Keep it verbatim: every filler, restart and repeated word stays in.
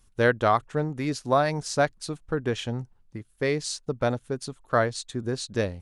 Their doctrine, these lying sects of perdition, deface the benefits of Christ to this day.